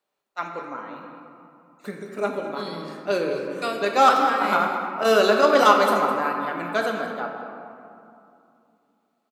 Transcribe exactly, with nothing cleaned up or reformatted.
ตามกฎหมายตามกฎหมายเออแล้วก็เออแล้วก็เวลาไปสมัครงานเนี้ยมันก็จะเหมือนกับ